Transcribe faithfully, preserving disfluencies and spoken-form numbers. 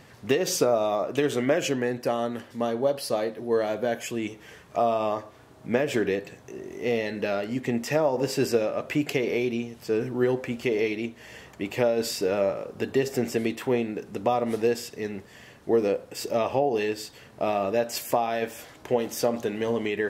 This, uh, there's a measurement on my website where I've actually uh, measured it, and uh, you can tell this is a, a P K eighty. It's a real P K eighty because uh, the distance in between the bottom of this and where the uh, hole is, uh, that's five point something millimeter.